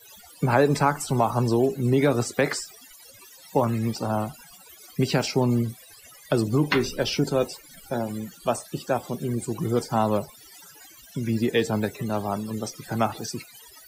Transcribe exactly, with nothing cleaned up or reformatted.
einen halben Tag zu machen, so mega Respekt. Und äh, mich hat schon also wirklich erschüttert, ähm, was ich da von ihm so gehört habe, wie die Eltern der Kinder waren und was die vernachlässigt